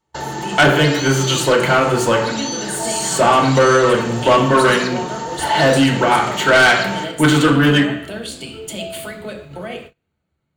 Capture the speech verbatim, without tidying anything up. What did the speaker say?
I think this is just like kind of this like somber, like lumbering, heavy rock track, which is a really thirsty. Take frequent break.